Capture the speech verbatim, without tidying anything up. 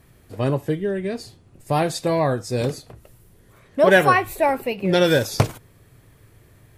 Vinyl figure, I guess. Five star, it says. No Whatever. five star figure. None of this.